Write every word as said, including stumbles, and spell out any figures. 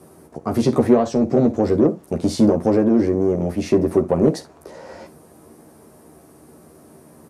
un fichier de configuration pour mon projet deux. Donc ici, dans projet deux, j'ai mis mon fichier default.mix.